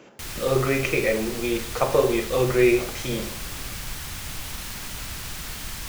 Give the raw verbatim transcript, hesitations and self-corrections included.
Earl Grey cake and with coupled with Earl Grey tea.